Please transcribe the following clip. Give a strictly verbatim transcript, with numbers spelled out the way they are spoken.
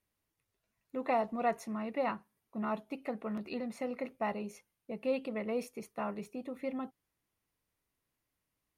Lugejad muretsema ei pea, kuna artikkel polnud ilmselgelt päris ja keegi veel Eestist taolist idufirmat